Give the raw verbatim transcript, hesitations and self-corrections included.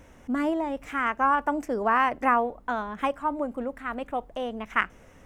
ไม่เลยค่ะก็ต้องถือว่าเราเอ่อให้ข้อมูลคุณลูกค้าไม่ครบเองนะคะ